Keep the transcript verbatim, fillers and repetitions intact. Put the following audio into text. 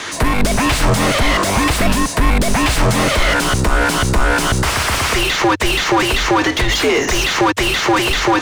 Beat for beat for beat for the deuces. Beat for beat for beat for